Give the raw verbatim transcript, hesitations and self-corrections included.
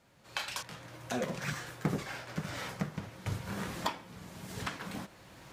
Alors.